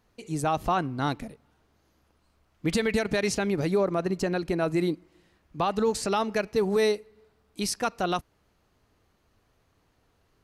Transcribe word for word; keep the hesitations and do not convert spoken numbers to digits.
इजाफा ना करे। मीठे मीठे और प्यारे इस्लामी भाइयों और मदनी चैनल के नाज़रीन, बाद लोग सलाम करते हुए इसका तलफ़